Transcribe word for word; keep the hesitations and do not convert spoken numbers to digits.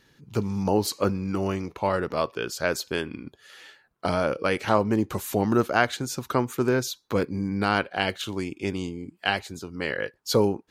the most annoying part about this has been uh, like how many performative actions have come for this, but not actually any actions of merit. So